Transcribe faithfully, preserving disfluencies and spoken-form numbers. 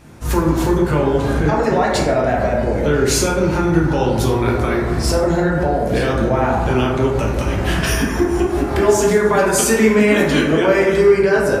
For, for the cold. How many lights you got on that bad boy? There are seven hundred bulbs on that thing. seven hundred bulbs? Yeah. Wow. And I built that thing. Built here by the city manager, the way Dewey does it.